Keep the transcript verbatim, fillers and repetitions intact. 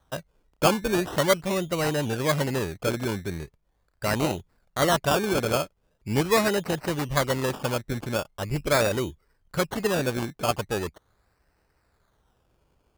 Company సమర్థవంతమైన నిర్వహణను కలిగి ఉంటుంది. కానీ అలా కాని ఎడల నిర్వహణ చర్చ విభాగంలో సమర్పించిన అభిప్రాయాలు ఖచ్చితమైనవి కాకపోవచ్చు.